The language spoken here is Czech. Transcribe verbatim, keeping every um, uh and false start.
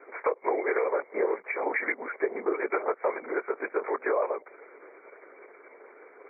statnou irelevantní loď, jehož vyústění byl jeden met a dvě se sice fotila nad